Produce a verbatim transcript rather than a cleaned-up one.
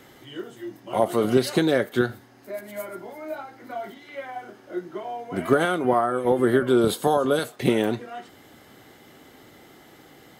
off of this connector, the ground wire over here to this far left pin,